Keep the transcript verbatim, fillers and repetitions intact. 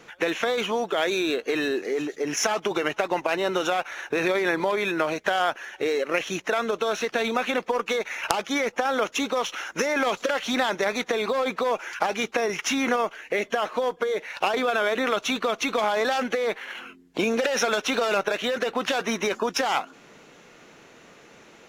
del Facebook, ahí el, el, el Satu que me está acompañando ya desde hoy en el móvil nos está eh, registrando todas estas imágenes, porque aquí están los chicos de los trajinantes, aquí está el Goico, aquí está el Chino, está Jope, ahí van a venir los chicos, chicos adelante, ingresan los chicos de los trajinantes, escucha Titi, escucha.